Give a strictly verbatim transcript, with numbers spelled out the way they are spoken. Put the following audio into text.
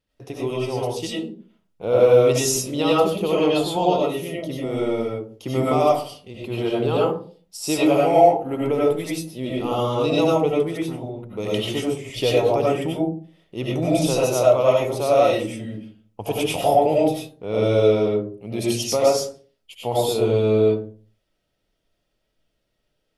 catégorisé en style. Euh, mais c'est- mais il y a un truc qui revient souvent dans les films qui me, qui me marque et que j'aime bien, c'est vraiment le plot twist. Il y a un énorme plot twist où bah, quelque chose que tu t'y attends pas du tout, et boum, ça, ça apparaît comme ça, et tu, en fait, tu te rends compte euh, de ce qui se passe. Je pense. euh,